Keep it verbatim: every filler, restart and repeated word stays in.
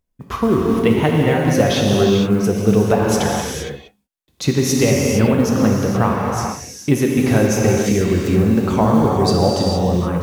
to prove they had in their possession the remains of Little Bastard. To this day, no one has claimed the prize. Is it because they fear revealing the car would result in more lives